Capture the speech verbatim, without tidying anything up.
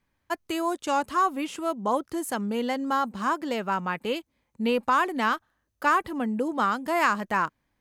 બાદ તેઓ ચોથા વિશ્વ બૌદ્ધ સંમેલનમાં ભાગ લેવા માટે નેપાળના કાઠમંડુમાં ગયા હતા.